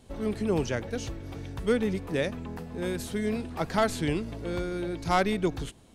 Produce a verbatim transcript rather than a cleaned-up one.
mümkün olacaktır. Böylelikle e, suyun, akarsuyun e, tarihi dokusu